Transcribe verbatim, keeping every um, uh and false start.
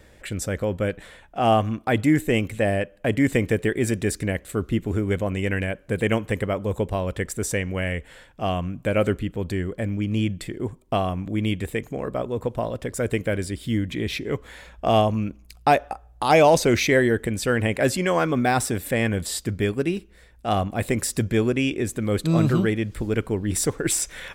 cycle. But um, I do think that I do think that there is a disconnect for people who live on the internet, that they don't think about local politics the same way um, that other people do. And we need to. Um, we need to think more about local politics. I think that is a huge issue. Um, I I also share your concern, Hank. As you know, I'm a massive fan of stability. Um, I think stability is the most mm-hmm. underrated political resource.